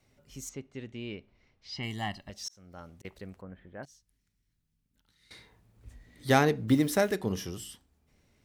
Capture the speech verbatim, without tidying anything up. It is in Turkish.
hissettirdiği şeyler açısından depremi konuşacağız. Yani bilimsel de konuşuruz.